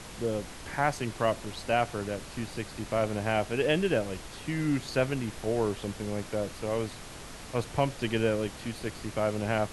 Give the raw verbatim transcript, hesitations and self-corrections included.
the passing prop for Stafford at two sixty-five and a half. It ended at like two seventy-four or something like that. So I was I was pumped to get it at like two sixty-five and a half.